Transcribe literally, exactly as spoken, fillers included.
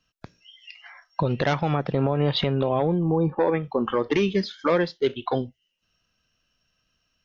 Contrajo matrimonio siendo aún muy joven con Rodríguez Flores de Picón.